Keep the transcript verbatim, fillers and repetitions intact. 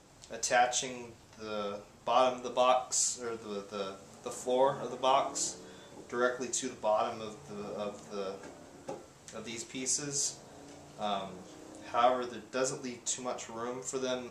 attaching the bottom of the box, or the, the, the floor of the box, directly to the bottom of the of the of these pieces. Um, however, there doesn't leave too much room for them